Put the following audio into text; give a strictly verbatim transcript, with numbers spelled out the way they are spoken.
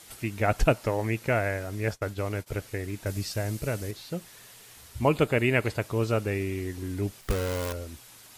figata atomica, è la mia stagione preferita di sempre adesso. Molto carina questa cosa dei loop eh,